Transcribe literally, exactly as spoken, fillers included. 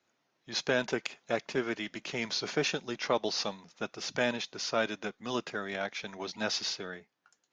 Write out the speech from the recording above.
Euspantic activity became sufficiently troublesome that the Spanish decided that military action was necessary.